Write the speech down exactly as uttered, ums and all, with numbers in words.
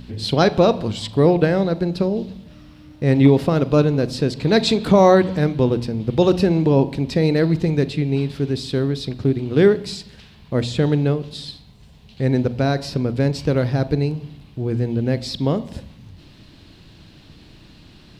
Swipe up or scroll down, I've been told, and you will find a button that says Connection Card and Bulletin. The bulletin will contain everything that you need for this service, including lyrics, our sermon notes, and in the back some events that are happening within the next month.